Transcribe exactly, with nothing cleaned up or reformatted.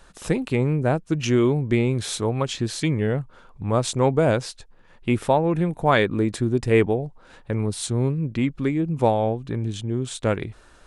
Thinking that the Jew, being so much his senior, must know best, he followed him quietly to the table, and was soon deeply involved in his new study.